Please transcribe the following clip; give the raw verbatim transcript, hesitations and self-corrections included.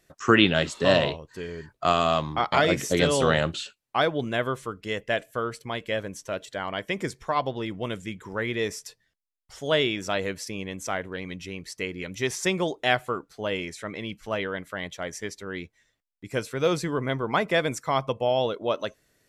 pretty nice day. Oh, dude. Um, I, I against still, the Rams. I will never forget that first Mike Evans touchdown. I think is probably one of the greatest plays I have seen inside Raymond James Stadium. Just single effort plays from any player in franchise history. Because for those who remember, Mike Evans caught the ball at what, like